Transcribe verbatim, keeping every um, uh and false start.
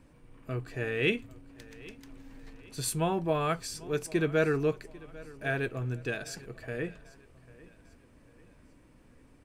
Okay. Okay. It's a small box. Let's get a better look at it on the desk. Okay.